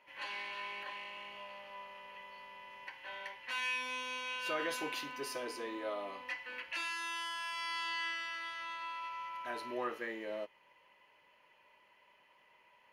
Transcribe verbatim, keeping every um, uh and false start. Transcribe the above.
So I guess we'll keep this as a uh, as more of a uh,